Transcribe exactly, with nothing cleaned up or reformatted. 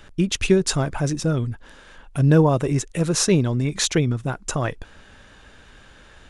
Each pure type has its own, and no other is ever seen on the extreme of that type.